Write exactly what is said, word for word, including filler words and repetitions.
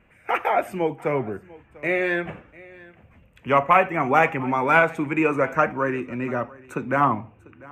Smoketober. And y'all probably think I'm lacking, but my last two videos got copyrighted and they got took down.